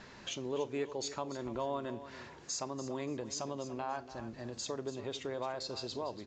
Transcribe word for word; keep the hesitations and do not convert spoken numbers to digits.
Little vehicles coming and going, and some of them winged and some of them not, and, and it's sort of been the history of I S S as well.